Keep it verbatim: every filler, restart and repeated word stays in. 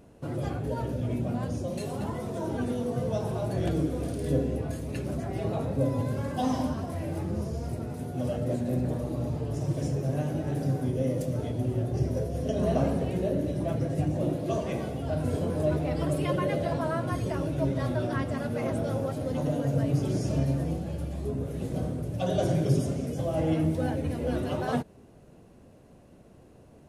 Sampai sekarang kita beda ya sama ibunya. Oke. Oke, persiapannya berapa lama nih Kak untuk datang ke acara P S L Awards dua ribu dua puluh dua ini? Ada alasan khusus selain tiga bulan apa?